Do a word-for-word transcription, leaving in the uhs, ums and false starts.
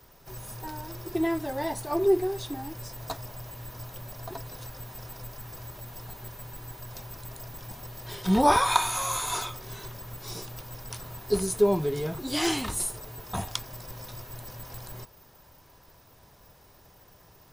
You can have the rest. Oh my gosh, Max. Wow! Is this still on video? Yes!